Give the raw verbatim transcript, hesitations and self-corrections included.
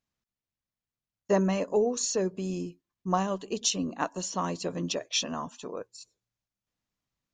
There may also be mild itching at the site of injection afterwards.